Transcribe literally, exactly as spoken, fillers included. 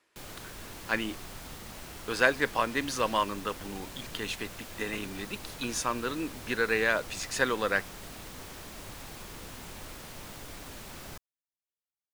Hani özellikle pandemi zamanında bunu ilk keşfettik, deneyimledik. İnsanların bir araya fiziksel olarak